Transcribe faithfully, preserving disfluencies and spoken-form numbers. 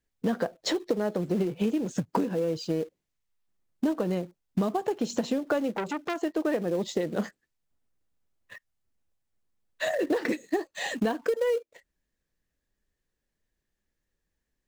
なんかちょっとなと思って、ね、減りもすっごい早いし、なんかね、瞬きした瞬間に ごじゅっパーセント ぐらいまで落ちてるの。なんか、なくない